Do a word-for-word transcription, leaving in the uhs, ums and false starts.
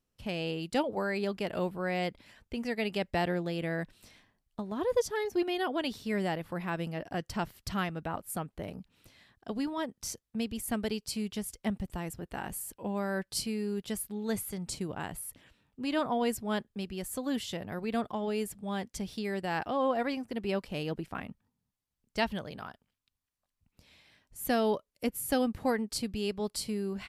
okay, don't worry, you'll get over it. Things are going to get better later. A lot of the times we may not want to hear that if we're having a, a tough time about something. We want maybe somebody to just empathize with us or to just listen to us. We don't always want maybe a solution, or we don't always want to hear that, oh, everything's going to be okay, you'll be fine. Definitely not. So it's so important to be able to